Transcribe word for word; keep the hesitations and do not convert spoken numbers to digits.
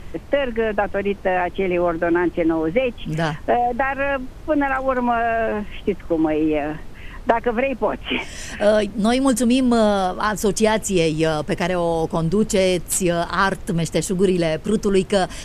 târg datorită acelei ordonanțe nouăzeci, da. Dar până la urmă știți cum e. Dacă vrei, poți. Noi mulțumim asociației pe care o conduceți, Art Meșteșugurile Prutului, că